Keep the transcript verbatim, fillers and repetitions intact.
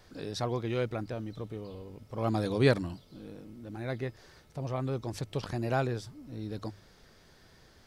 Es algo que yo he planteado en mi propio programa de gobierno, de manera que estamos hablando de conceptos generales y de